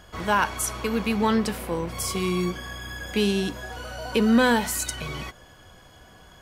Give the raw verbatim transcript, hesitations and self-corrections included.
that it would be wonderful to be immersed in it.